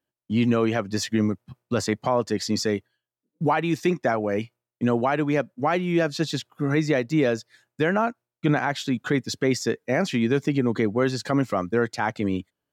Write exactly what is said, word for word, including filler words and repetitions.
you know, you have a disagreement with, let's say, politics, and you say, why do you think that way? You know, why do we have, why do you have such as crazy ideas? They're not going to actually create the space to answer you. They're thinking, okay, where's this coming from? They're attacking me.